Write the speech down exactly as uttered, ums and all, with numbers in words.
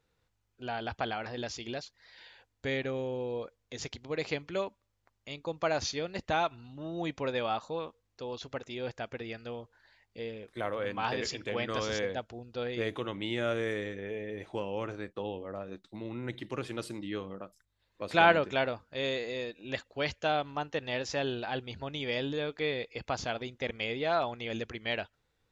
la- las palabras de las siglas, pero ese equipo, por ejemplo, en comparación está muy por debajo. Todo su partido está perdiendo eh, Claro, en, más de ter- en cincuenta, términos sesenta de, puntos de y economía, de, de jugadores, de todo, ¿verdad? Es como un equipo recién ascendido, ¿verdad? claro, Básicamente. claro, eh, eh, les cuesta mantenerse al, al mismo nivel de lo que es pasar de intermedia a un nivel de primera.